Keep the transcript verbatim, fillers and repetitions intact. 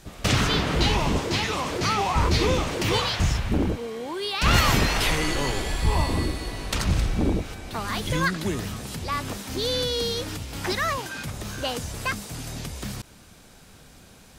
お相手はラッキークロエでした。